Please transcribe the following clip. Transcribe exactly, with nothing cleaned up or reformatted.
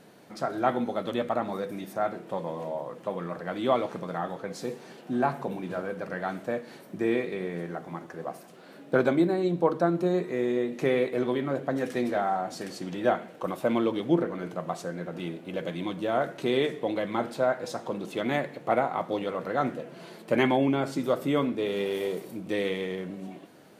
La convocatoria para modernizar todos todo los regadíos a los que podrán acogerse las comunidades de regantes de eh, la comarca de Baza. Pero también es importante eh, que el Gobierno de España tenga sensibilidad. Conocemos lo que ocurre con el trasvase de Neratil y le pedimos ya que ponga en marcha esas conducciones para apoyo a los regantes. Tenemos una situación de... de